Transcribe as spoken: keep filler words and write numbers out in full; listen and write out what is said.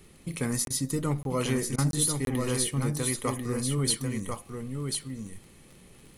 La nécessité d'encourager l'industrialisation des territoires coloniaux est soulignée.